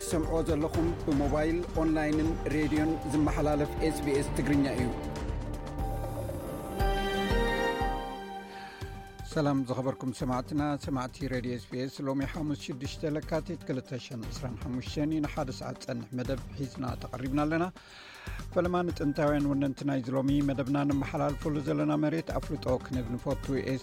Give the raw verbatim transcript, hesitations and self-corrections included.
سمعوا زلكم بموبايل أونلاين راديو زمحلالف إس بي إس تقرنيا إيو سلام زخبركم سمعتنا سمعتي راديو إس بي إس لومي حامس شدشت لكاتيت كلتشان إسران حموشانين حادث عدسان مدب حيثنا تقريبنا لنا فلما نتنتاوين وننتنايز لومي مدبنا نمحلال فلو زلنا مريت أفلوت أوك نبن فوتو إس